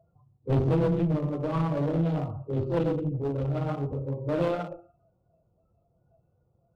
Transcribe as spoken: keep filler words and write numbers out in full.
واستلم رمضان لنا واستلم لنا متقبلا